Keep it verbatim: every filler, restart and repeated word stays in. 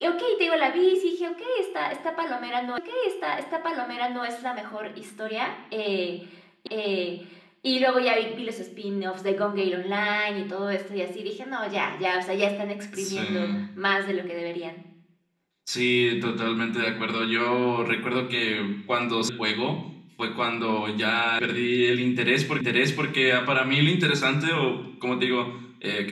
Y ok, te digo, la vi y dije, ok, esta, esta palomera no, okay, esta, esta palomera no es la mejor historia. Eh, eh, y luego ya vi, vi los spin-offs de Gone Gale Online y todo esto y así. Dije, no, ya, ya, o sea, ya están exprimiendo sí. más de lo que deberían. Sí, totalmente de acuerdo. Yo recuerdo que cuando juego fue cuando ya perdí el interés, por interés porque para mí lo interesante, o como te digo, eh,